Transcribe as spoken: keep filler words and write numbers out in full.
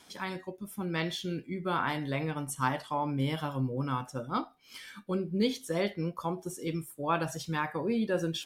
eine Gruppe von Menschen über einen längeren Zeitraum, mehrere Monate. Und nicht selten kommt es eben vor, dass ich merke, ui, da sind